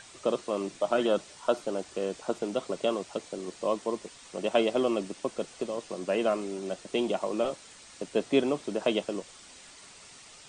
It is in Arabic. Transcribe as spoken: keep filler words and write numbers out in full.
تفكر اصلا في حاجه تحسنك، تحسن دخلك يعني وتحسن مستواك برضه. ما دي حاجه حلوه انك بتفكر في كده اصلا، بعيد عن انك هتنجح او لا، التفكير نفسه دي حاجه حلوه.